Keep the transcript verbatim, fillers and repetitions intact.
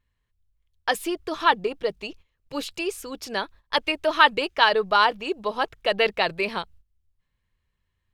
ਅਸੀਂ ਤੁਹਾਡੇ ਪ੍ਰਤੀ ਪੁਸ਼ਟੀ ਸੂਚਨਾ ਅਤੇ ਤੁਹਾਡੇ ਕਾਰੋਬਾਰ ਦੀ ਬਹੁਤ ਕਦਰ ਕਰਦੇ ਹਾਂ।